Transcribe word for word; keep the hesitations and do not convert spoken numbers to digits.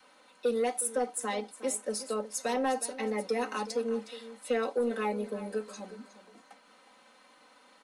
In letzter Zeit ist es dort zweimal zu einer derartigen Verunreinigung gekommen.